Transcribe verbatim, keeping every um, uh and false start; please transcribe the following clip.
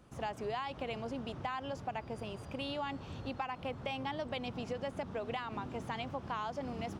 nuestra ciudad y queremos invitarlos para que se inscriban y para que tengan los beneficios de este programa que están enfocados en un espacio